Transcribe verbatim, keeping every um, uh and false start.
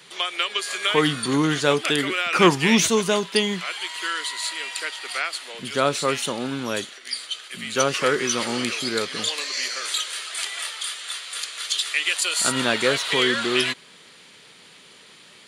My numbers tonight. Corey Brewer's out there. Caruso's out there. I'd be curious to see him catch the basketball. Josh Hart's the only like. Josh Hart is the only shooter out there. I mean, I guess Corey Brewer.